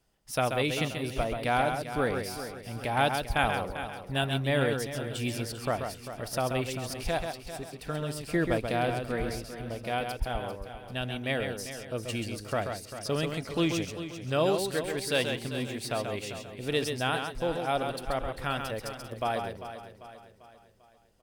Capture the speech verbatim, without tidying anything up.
Salvation is by God's grace and God's power, and on the merits of Jesus Christ. Our salvation is kept eternally secure by God's grace and by God's power, and on the merits of Jesus Christ. So in conclusion, no Scripture says you can lose your salvation if it is not pulled out of its proper context of the Bible.